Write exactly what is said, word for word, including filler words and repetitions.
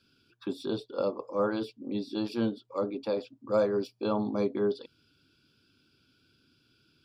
consists of artists, musicians, architects, writers, filmmakers,